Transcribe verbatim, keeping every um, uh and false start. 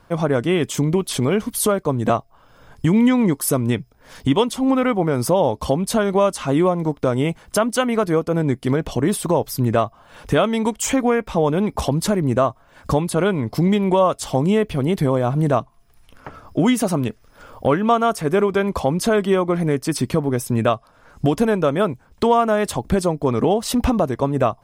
활약이 중도층을 흡수할 겁니다. 육육육삼 님, 이번 청문회를 보면서 검찰과 자유한국당이 짬짬이가 되었다는 느낌을 버릴 수가 없습니다. 대한민국 최고의 파워는 검찰입니다. 검찰은 국민과 정의의 편이 되어야 합니다. 오이사삼 님, 얼마나 제대로 된 검찰개혁을 해낼지 지켜보겠습니다. 못 해낸다면 또 하나의 적폐 정권으로 심판받을 겁니다.